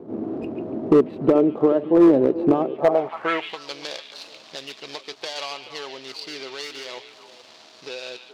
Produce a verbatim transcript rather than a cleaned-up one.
it's done correctly and it's not coming through from the mix. And you can look at that on here when you see the radio. The